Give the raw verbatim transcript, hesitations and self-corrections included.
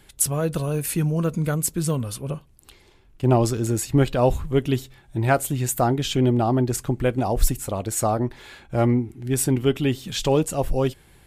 zwei, drei, vier Monaten ganz besonders, oder? Genau so ist es. Ich möchte auch wirklich ein herzliches Dankeschön im Namen des kompletten Aufsichtsrates sagen. Ähm, wir sind wirklich stolz auf euch.